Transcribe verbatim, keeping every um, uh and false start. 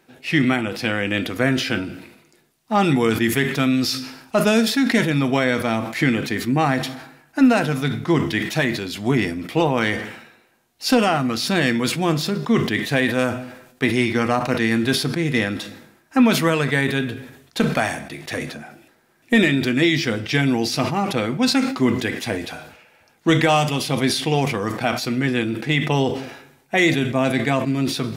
humanitarian intervention. Unworthy victims are those who get in the way of our punitive might and that of the good dictators we employ. Saddam Hussein was once a good dictator, but he got uppity and disobedient and was relegated to bad dictator. In Indonesia, General Suharto was a good dictator. Regardless of his slaughter of perhaps a million people, aided by the governments of